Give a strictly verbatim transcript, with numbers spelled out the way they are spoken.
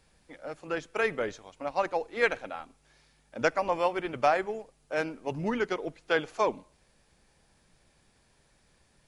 van deze preek bezig was. Maar dat had ik al eerder gedaan. En dat kan dan wel weer in de Bijbel en wat moeilijker op je telefoon.